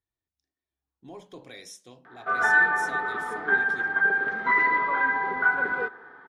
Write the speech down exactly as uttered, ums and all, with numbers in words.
Molto presto la presenza del follichirurgo